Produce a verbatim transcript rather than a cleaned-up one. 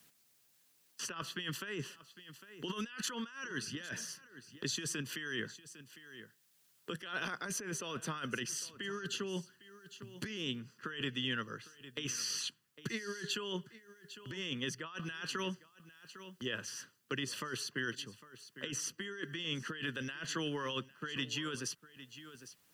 Stops being faith. Well, the natural matters. Yes. It's just inferior. Look, I, I say this all the time, but a spiritual being created the universe. A spiritual being. Is God natural? Yes, but he's first spiritual. A spirit being created the natural world, created you as a